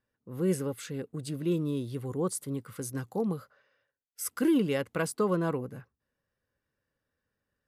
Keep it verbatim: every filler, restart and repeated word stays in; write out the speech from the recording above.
вызвавшее удивление его родственников и знакомых, скрыли от простого народа.